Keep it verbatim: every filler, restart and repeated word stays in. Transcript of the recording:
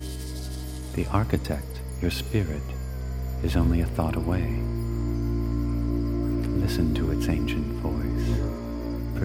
The architect, your spirit, is only a thought away. Listen to its ancient voice.